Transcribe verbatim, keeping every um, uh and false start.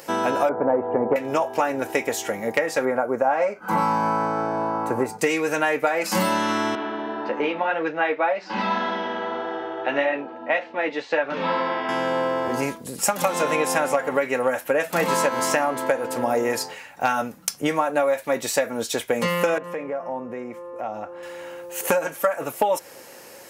an open A string, again, not playing the thicker string, okay? So we end up with A, to this D with an A bass, to E minor with an A bass, and then F major seven. Sometimes I think it sounds like a regular F, but F major seven sounds better to my ears. Um, you might know F major seven as just being third finger on the uh, third fret of the fourth.